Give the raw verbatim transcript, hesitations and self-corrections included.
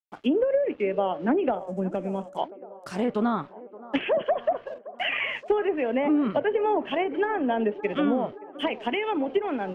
インド料理といえば何が思い浮かびますか？カレーとナンそうですよね、うん、私もカレーとナンなんですけれども、うん、はい、カレーはもちろんなん